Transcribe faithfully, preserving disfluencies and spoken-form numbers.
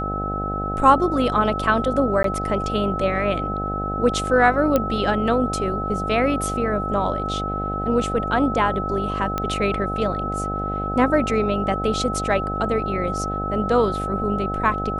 probably on account of the words contained therein, which forever would be unknown to his varied sphere of knowledge, and which would undoubtedly have betrayed her feelings, never dreaming that they should strike other ears than those for whom they practically